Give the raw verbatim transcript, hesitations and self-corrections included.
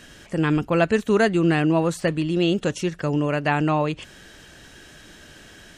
con l'apertura di un nuovo stabilimento a circa un'ora da Hanoi.